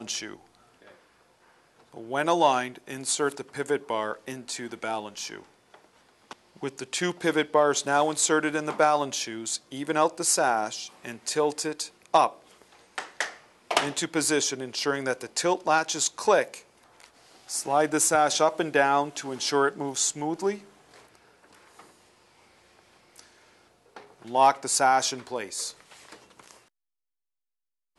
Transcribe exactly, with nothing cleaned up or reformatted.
shoe. So when aligned, insert the pivot bar into the balance shoe. With the two pivot bars now inserted in the balance shoes, even out the sash and tilt it up into position, ensuring that the tilt latches click. Slide the sash up and down to ensure it moves smoothly. Lock the sash in place.